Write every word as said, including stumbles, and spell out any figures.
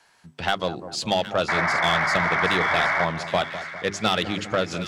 have a small presence on some of the video platforms, but it's not a huge presence